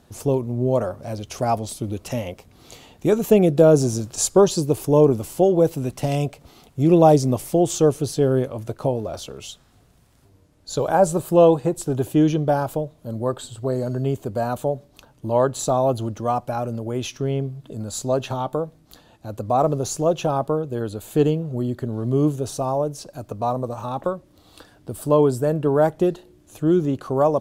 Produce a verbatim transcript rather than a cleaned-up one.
float in water as it travels through the tank. The other thing it does is it disperses the flow to the full width of the tank, utilizing the full surface area of the coalescers. So as the flow hits the diffusion baffle and works its way underneath the baffle, large solids would drop out in the waste stream in the sludge hopper. At the bottom of the sludge hopper, there's a fitting where you can remove the solids at the bottom of the hopper. The flow is then directed through the Corella